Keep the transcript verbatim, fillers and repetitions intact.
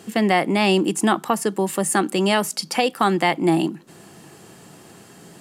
given that name, it's not possible for something else to take on that name.